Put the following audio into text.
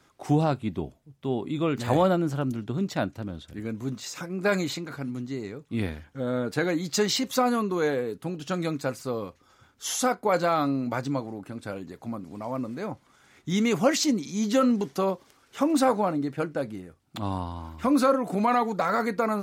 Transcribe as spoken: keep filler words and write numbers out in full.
구하기도 또 이걸 자원하는 네. 사람들도 흔치 않다면서요. 이건 문제, 상당히 심각한 문제예요. 예. 어, 제가 이천십사 년도에 동두천 경찰서 수사과장 마지막으로 경찰 이제 그만두고 나왔는데요. 이미 훨씬 이전부터 형사 구하는 게 별따기예요. 아. 형사를 그만하고 나가겠다는